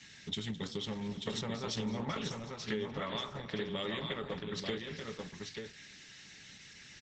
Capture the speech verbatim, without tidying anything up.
Muchos impuestos son personas así normales, que trabajan, que les va bien, pero tampoco es que, pero tampoco es que